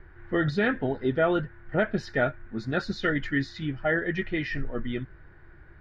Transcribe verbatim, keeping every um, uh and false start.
For example, a valid "prepiska" was necessary to receive higher education or be employed.